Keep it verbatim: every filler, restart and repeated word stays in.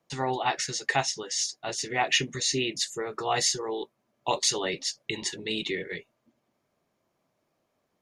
Glycerol acts as a catalyst, as the reaction proceeds through a glycerol oxalate intermediary.